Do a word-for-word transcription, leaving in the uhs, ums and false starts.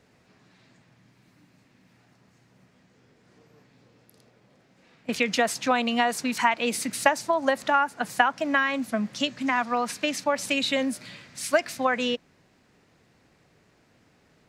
If you're just joining us, we've had a successful liftoff of Falcon nine from Cape Canaveral Space Force Station's Slick forty.